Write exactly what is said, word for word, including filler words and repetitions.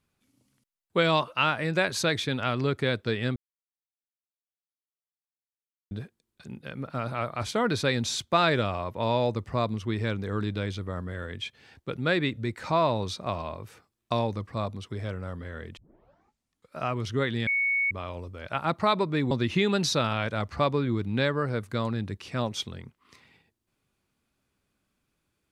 Well, I, in that section, I look at the impact. I started to say in spite of all the problems we had in the early days of our marriage, but maybe because of all the problems we had in our marriage. I was greatly impacted by all of that. I probably, on the human side, I probably would never have gone into counseling